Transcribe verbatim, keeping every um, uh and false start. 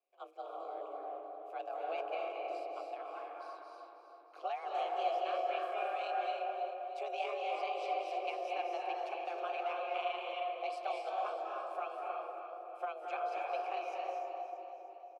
of the Lord for the wickedness of their hearts. Clearly, he is not referring to the accusations against them that they took their money back and they stole the cup from, from Joseph, because